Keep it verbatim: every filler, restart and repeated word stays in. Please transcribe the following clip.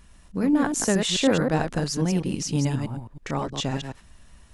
"We're not so sure about those ladies, you know," drawled Jeff.